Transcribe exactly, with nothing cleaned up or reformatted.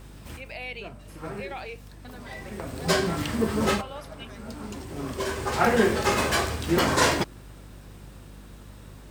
يبقى يا ريت. ايه رايك؟ انا معاك. خلاص ماشي.